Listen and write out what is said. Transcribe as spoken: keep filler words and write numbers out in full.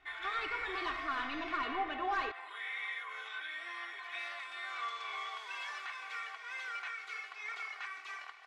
ใช่ก็มันมีหลักฐานไงมันถ่ายรูปมาด้วย